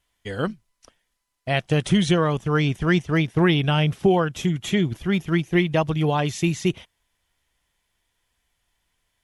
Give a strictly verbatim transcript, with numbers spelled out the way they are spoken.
here at uh, two oh three, three three three, nine four two two, three three three W I C C.